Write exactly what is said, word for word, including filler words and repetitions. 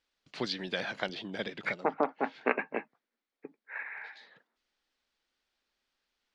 ポジみたいな感じになれるかな。